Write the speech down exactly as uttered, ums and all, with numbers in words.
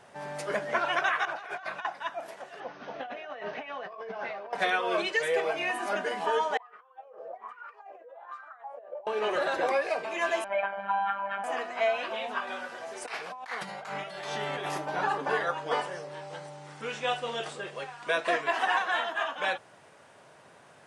Palin, Palin, Palin. Palin. He just Palin. confuses with the Palin. You know they instead of A. Who's got the lipstick? Like Matt Damon. Matt